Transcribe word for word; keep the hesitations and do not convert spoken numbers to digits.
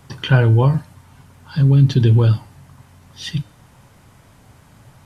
declared war, I went to the well. Sic